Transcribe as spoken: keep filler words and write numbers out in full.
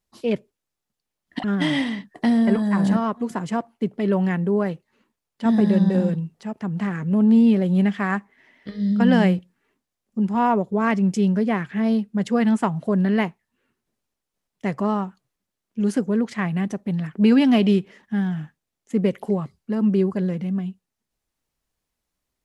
เอ็ดแต่ลูกสาวชอบลูกสาวชอบติดไปโรงงานด้วยชอบไปเดินเดินชอบถามถามโน่นนี่อะไรอย่างนี้นะคะก็เลยคุณพ่อบอกว่าจริงๆก็อยากให้มาช่วยทั้งสองคนนั่นแหละแต่ก็รู้สึกว่าลูกชายน่าจะเป็นหลักบิ้วยังไงดีอ่าสิบเอ็ดขวบเริ่มบิ้วกันเลยได้ไหม